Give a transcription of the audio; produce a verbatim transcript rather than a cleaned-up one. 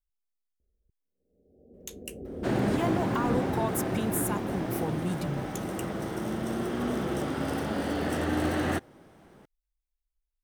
Yellow arrow cut pin circle for middle.